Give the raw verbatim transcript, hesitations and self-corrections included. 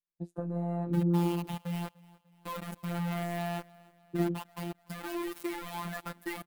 したね。うん